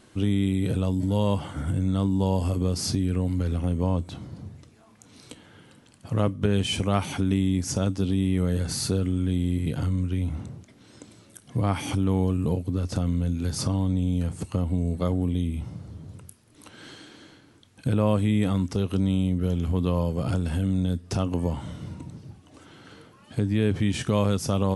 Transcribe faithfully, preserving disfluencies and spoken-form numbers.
إلى الله إن الله بصير بالعباد رب اشرح لي صدري ويسر لي أمري واحلل عقدة من لساني يفقه قولي إلهي أنطقني بالهدى و الهمني التقوى. هدیه پیشگاه سرا